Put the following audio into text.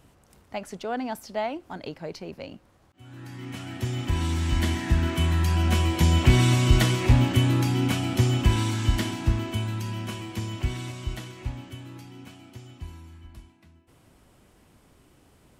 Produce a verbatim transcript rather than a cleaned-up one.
Thanks for joining us today on Eco T V.